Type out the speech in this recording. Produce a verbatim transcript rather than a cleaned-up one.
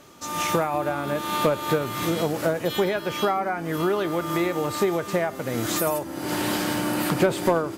shroud on it, but uh, if we had the shroud on, you really wouldn't be able to see what's happening. So just for